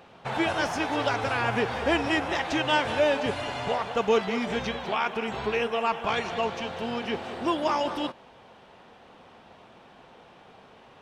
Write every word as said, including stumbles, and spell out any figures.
Vê na segunda trave, ele mete na rede, bota Bolívia de quatro em plena La Paz da altitude, no alto